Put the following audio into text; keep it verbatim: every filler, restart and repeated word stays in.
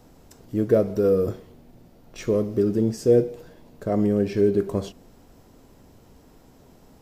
You got the truck building set, camion jeu de construction.